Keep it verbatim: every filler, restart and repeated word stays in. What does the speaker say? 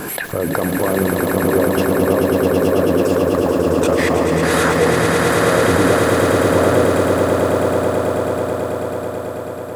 компания